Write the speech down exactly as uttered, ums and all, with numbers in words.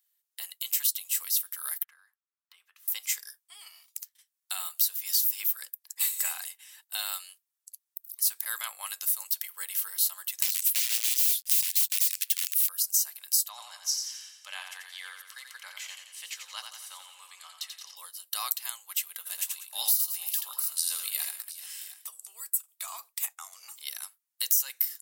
An interesting choice for director, David Fincher. Hmm. Um, Sophia's favorite guy. um, so Paramount wanted the film to be ready for a summer two thousand between first and second installments, but after a year of pre-production, Fincher left the film, moving on to The Lords of Dogtown, which he would eventually also lead to work on Zodiac. The Lords of Dogtown? Yeah. It's like